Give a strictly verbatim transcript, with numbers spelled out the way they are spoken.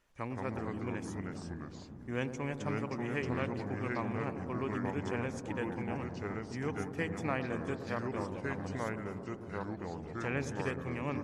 병사들을 위문했습니다. 유엔 총회 참석을 위해 이날 미국을 방문한 볼로디미르 젤렌스키 대통령은 뉴욕 스테이튼 아일랜드 대학병원을 방문했습니다. 젤렌스키 대통령은